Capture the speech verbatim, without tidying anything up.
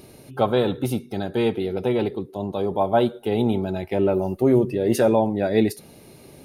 ikka veel pisikene beebi, aga tegelikult on ta juba väike inimene, kellel on tujud ja iseloom ja eelistus.